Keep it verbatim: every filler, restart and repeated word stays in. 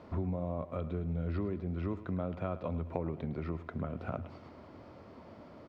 Hummer den Joe den de Joof gemeldt hat an de Paulo den de Joof gemeldt hat.